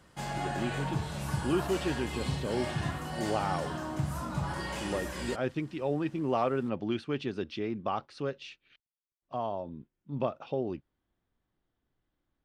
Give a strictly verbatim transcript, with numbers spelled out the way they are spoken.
The blue switches? Blue switches are just so loud. Like, I think the only thing louder than a blue switch is a Jade box switch. Um, but holy